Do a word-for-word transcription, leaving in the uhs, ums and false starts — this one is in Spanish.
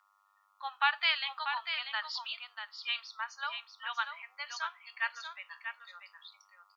Comparte elenco con Kendall Smith, James Maslow, Logan Henderson y Carlos Pena, entre otros.